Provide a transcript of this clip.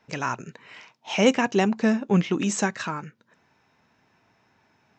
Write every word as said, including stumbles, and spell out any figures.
geladen. Helgard Lemke und Luisa Krahn.